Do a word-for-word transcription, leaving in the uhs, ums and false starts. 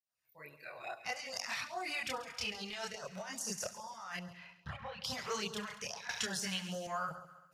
before you go up. And then how are you directing? I know that once it's on, probably can't really direct the actors anymore